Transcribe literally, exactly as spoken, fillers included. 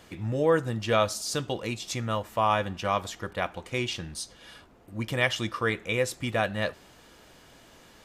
more than just simple H T M L five and JavaScript applications. We can actually create A S P dot net